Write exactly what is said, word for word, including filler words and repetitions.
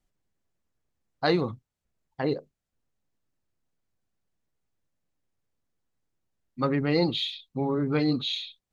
ايوه، حقيقة. ما بيبينش ما بيبينش